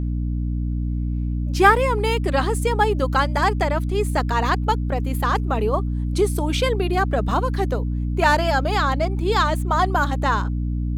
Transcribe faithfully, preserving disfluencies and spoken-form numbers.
જ્યારે અમને એક રહસ્યમય દુકાનદાર તરફથી સકારાત્મક પ્રતિસાદ મળ્યો, જે સોશિયલ મીડિયા પ્રભાવક હતો, ત્યારે અમે આનંદથી આસમાનમાં હતા.